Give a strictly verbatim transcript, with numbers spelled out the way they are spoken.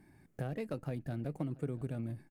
誰が書いたんだこのプログラム。